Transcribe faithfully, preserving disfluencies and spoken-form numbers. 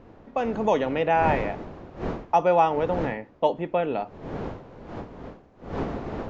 พี่เปิ้ลเขาบอกยังไม่ได้อะเอาไปวางไว้ตรงไหนโต๊ะพี่เปิ้ลเหรอ